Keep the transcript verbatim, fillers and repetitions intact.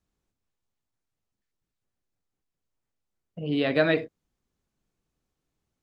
هي جامعة